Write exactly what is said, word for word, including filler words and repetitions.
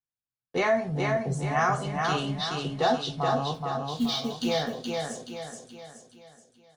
Berryman is now engaged to Dutch model Keisha Garrett.